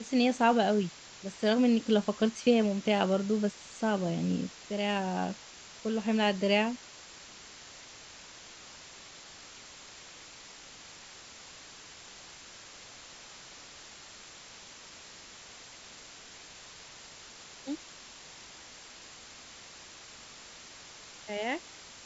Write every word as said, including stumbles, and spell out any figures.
باحس إن هي صعبة أوي، بس رغم إنِّك لو فكّرتِ فيها هي ممتعة برضه، بس صعبة يعني الدراع كُلّه حِمل على الدراع. إمم. كاياك؟